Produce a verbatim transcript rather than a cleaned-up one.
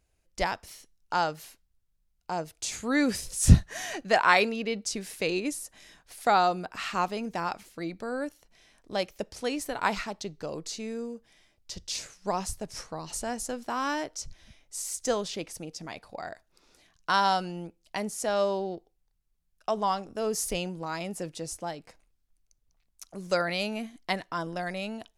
depth of of truths that I needed to face from having that free birth, like the place that I had to go to to trust the process of that still shakes me to my core. Um, and so along those same lines of just like learning and unlearning